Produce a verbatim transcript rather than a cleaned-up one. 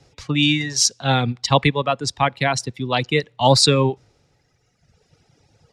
Please um, tell people about this podcast if you like it. Also,